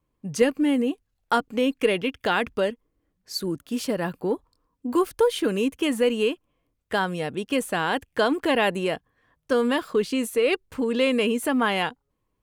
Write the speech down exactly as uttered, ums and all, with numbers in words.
جب میں نے اپنے کریڈٹ کارڈ پر سود کی شرح کو گفت و شنید کے ذریعے کامیابی کے ساتھ کم کرا دیا تو میں خوشی سے پھولے نہیں سمایا۔